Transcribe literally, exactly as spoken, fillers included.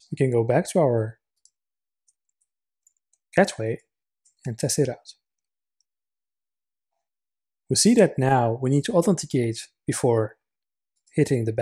we can go back to our catchway and test it out. We see that now we need to authenticate before hitting the